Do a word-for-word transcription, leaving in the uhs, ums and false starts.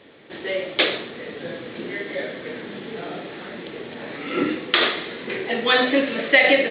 And one since the second.